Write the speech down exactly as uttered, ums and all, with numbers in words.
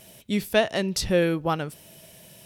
you fit into one of